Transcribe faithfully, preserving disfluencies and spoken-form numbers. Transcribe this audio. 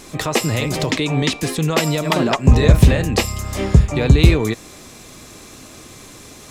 krassen Hengst, doch gegen mich bist du nur ein Jammerlappen, der flennt. Ja, Leo,